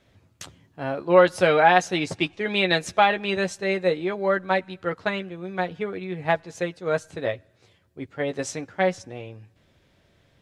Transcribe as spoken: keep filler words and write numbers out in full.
Uh, Lord, so I ask that you speak through me and in spite of me this day, that your word might be proclaimed and we might hear what you have to say to us today. We pray this in Christ's name.